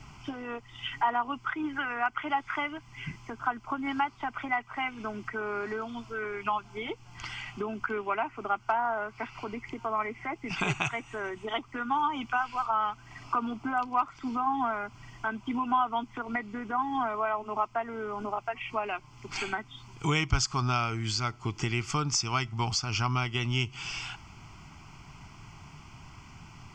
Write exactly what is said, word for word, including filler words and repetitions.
euh, à la reprise euh, après la trêve. Ce sera le premier match après la trêve, donc euh, le onze janvier. Donc euh, voilà, il ne faudra pas euh, faire trop d'excès pendant les fêtes et puis être prête euh, directement et pas avoir, un, comme on peut avoir souvent, euh, un petit moment avant de se remettre dedans. Euh, voilà, on n'aura pas le, on n'aura pas le choix là pour ce match. Oui, parce qu'on a eu Zach au téléphone. C'est vrai que bon, ça n'a jamais gagné